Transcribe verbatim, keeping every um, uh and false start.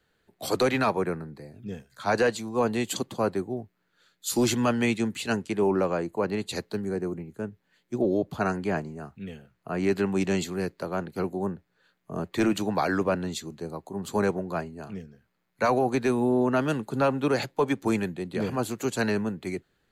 거덜이 나버렸는데 네. 가자 지구가 완전히 초토화되고 수십만 명이 지금 피난길에 올라가 있고 완전히 잿더미가 되고 그러니까 이거 오판한 게 아니냐. 네. 아, 얘들 뭐 이런 식으로 했다가 결국은 어, 뒤로 주고 말로 받는 식으로 돼갖고 그럼 손해본 거 아니냐. 네. 라고 하게 되고 나면 그 나름대로 해법이 보이는데 이제 네. 하마스를 쫓아내면 되게